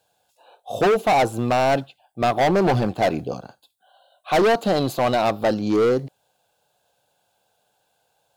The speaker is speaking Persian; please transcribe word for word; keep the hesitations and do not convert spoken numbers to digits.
خوف از مرگ مقام مهمتری دارد. حیات انسان اولیه